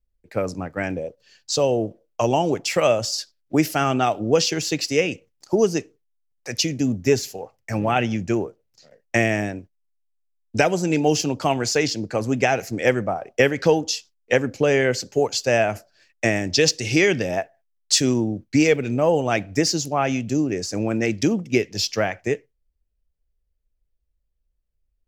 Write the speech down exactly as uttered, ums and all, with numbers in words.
because my granddad. So along with trust, we found out, what's your sixty-eight? Who is it that you do this for? And why do you do it? Right. And that was an emotional conversation because we got it from everybody, every coach, every player, support staff. And just to hear that, to be able to know, like, this is why you do this. And when they do get distracted,